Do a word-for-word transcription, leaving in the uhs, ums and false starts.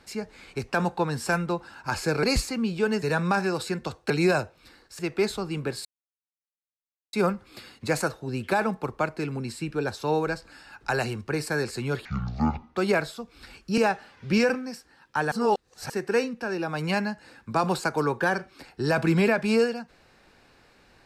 Estamos comenzando a hacer trece millones, serán más de doscientos realidad de pesos de inversión. Ya se adjudicaron por parte del municipio las obras a las empresas del señor Gilberto Yarzo, y a viernes a las doce treinta de la mañana vamos a colocar la primera piedra